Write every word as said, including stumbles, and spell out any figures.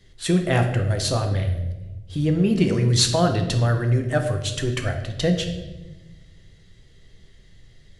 Soon after I saw a man. He immediately responded to my renewed efforts to attract attention.